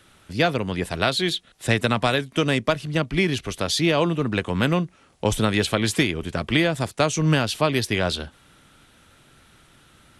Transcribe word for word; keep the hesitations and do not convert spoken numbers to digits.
Διάδρομο διαθαλάσσης, θα ήταν απαραίτητο να υπάρχει μια πλήρης προστασία όλων των εμπλεκομένων, ώστε να διασφαλιστεί ότι τα πλοία θα φτάσουν με ασφάλεια στη Γάζα.